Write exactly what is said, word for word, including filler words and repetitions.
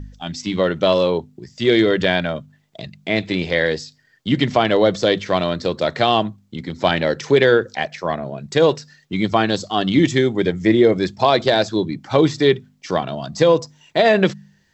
I'm Steve Artabello with Theo Giordano and Anthony Harris. You can find our website, Toronto on Tilt dot com. You can find our Twitter at Toronto on Tilt. You can find us on YouTube where the video of this podcast will be posted, Toronto on Tilt. And